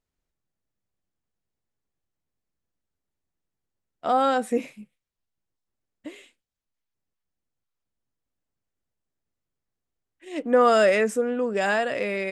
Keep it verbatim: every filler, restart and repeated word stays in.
Oh, sí. No, es un lugar.